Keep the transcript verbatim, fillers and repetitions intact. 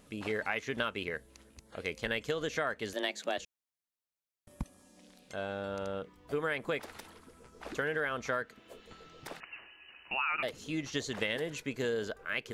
be here. I should not be here. Okay, can I kill the shark is the next question. Uh, Boomerang, quick. Turn it around, shark. A huge disadvantage because I can